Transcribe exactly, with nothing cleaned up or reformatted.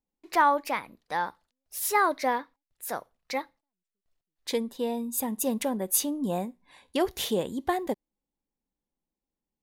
招展地笑着走着。春天像健壮的青年，有铁一般的